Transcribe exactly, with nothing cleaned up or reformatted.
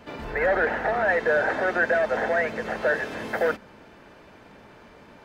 The other side, uh, further down the flank, it started toward